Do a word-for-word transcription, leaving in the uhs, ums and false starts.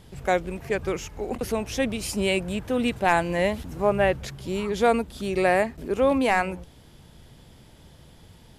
W każdym kwiatuszku. To są przebiśniegi, tulipany, dzwoneczki, żonkile, rumianki.